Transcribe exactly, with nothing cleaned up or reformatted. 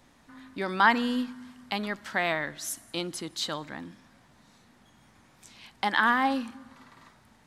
your money, and your prayers into children. And I